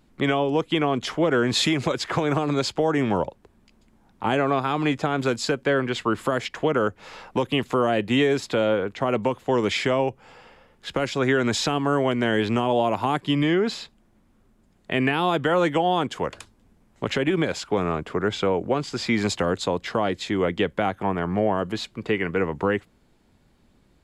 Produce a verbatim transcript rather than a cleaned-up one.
you know, looking on Twitter and seeing what's going on in the sporting world. I don't know how many times I'd sit there and just refresh Twitter looking for ideas to try to book for the show, especially here in the summer when there is not a lot of hockey news. And now I barely go on Twitter, which I do miss going on Twitter. So once the season starts, I'll try to uh, get back on there more. I've just been taking a bit of a break